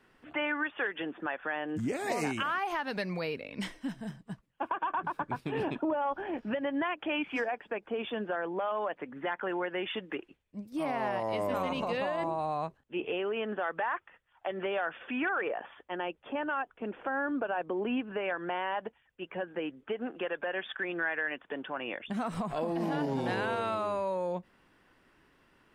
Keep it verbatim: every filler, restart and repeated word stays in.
Day resurgence, my friend. Yay! Well, I haven't been waiting. Well, then in that case, your expectations are low. That's exactly where they should be. Yeah. Aww. Is this any good? The aliens are back, and they are furious. And I cannot confirm, but I believe they are mad because they didn't get a better screenwriter, and it's been twenty years. Oh, oh. No.